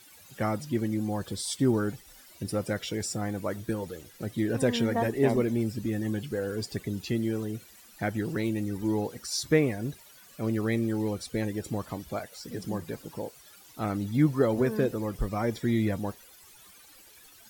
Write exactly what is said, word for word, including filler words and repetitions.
God's given you more to steward. And so that's actually a sign of like building. Like you, that's actually mm, like, that's that good. Is what it means to be an image bearer, is to continually have your reign and your rule expand. And when your reign and your rule expand, it gets more complex. It gets more difficult. Um, you grow with mm. it. The Lord provides for you. You have more